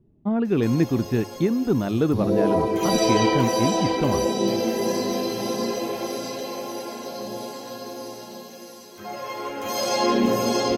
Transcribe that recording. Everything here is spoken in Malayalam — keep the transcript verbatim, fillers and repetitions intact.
ആളുകൾ എന്നെക്കുറിച്ച് എന്ത് നല്ലത് പറഞ്ഞാലും അത് കേൾക്കാൻ എനിക്കിഷ്ടമാണ്.